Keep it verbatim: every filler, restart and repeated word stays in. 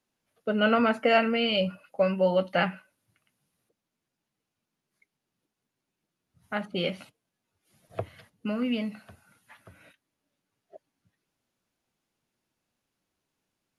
Pues no nomás quedarme con Bogotá. Así es. Muy bien.